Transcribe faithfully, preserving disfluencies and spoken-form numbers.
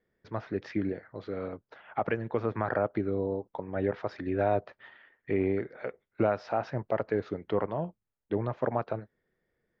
es más flexible, o sea, aprenden cosas más rápido, con mayor facilidad, eh, las hacen parte de su entorno de una forma tan